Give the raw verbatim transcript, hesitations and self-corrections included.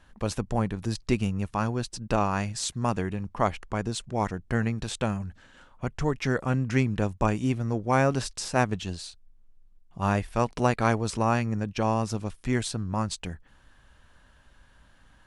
What's the point of this digging if I was to die, smothered and crushed by this water turning to stone, a torture undreamed of by even the wildest savages? I felt like I was lying in the jaws of a fearsome monster.